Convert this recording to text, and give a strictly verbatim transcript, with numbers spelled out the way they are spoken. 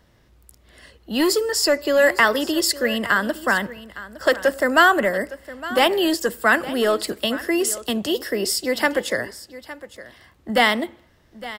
Using the circular L E D screen on the front, click the thermometer, then use the front wheel to increase and decrease your temperature. Then,